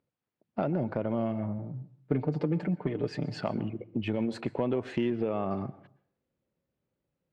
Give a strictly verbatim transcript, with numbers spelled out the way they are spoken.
Ah, não, cara, uma... por enquanto tá bem tranquilo, assim, sabe? Digamos que quando eu fiz a